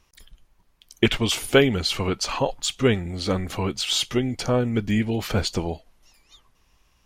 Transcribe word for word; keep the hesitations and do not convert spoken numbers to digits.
It was famous for its hot springs and for its springtime medieval festival.